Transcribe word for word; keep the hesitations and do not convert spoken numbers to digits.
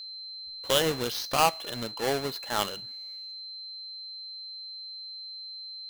Play was stopped and the goal was counted.